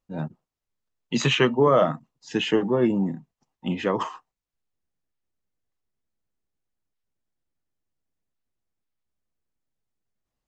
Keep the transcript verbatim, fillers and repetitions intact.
É. E você chegou a, você chegou aí em, em Jaú?